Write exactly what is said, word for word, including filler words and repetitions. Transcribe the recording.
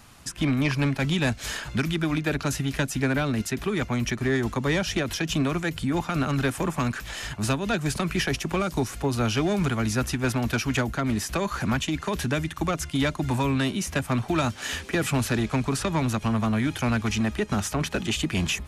Niżnym Tagile. Drugi był lider klasyfikacji generalnej cyklu, Japończyk Ryoyu Kobayashi, a trzeci Norweg Johan Andre Forfang. W zawodach wystąpi sześciu Polaków. Poza Żyłą w rywalizacji wezmą też udział Kamil Stoch, Maciej Kot, Dawid Kubacki, Jakub Wolny i Stefan Hula. Pierwszą serię konkursową zaplanowano jutro na godzinę piętnastą czterdzieści pięć.